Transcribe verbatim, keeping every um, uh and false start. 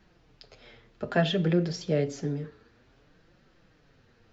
покажи блюдо с яйцами